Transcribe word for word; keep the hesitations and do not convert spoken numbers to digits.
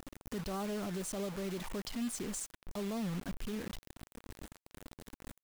the daughter of the celebrated Hortensius, alone appeared.